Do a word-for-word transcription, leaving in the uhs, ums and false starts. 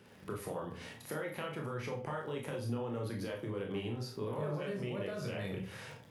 reform. It's very controversial, partly because no one knows exactly what it means. So what, yeah, does, what, that is, mean what does exactly? it mean?